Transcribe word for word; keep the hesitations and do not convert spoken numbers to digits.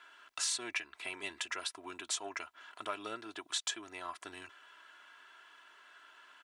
A surgeon came in to dress the wounded soldier, and I learned that it was two in the afternoon.